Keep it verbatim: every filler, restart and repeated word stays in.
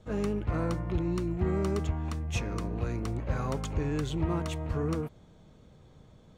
an ugly word. Chilling out is much preferred.